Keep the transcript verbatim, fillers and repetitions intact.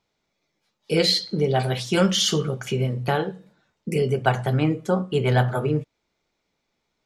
Es de la región suroccidental del departamento y de la provincia de Huila.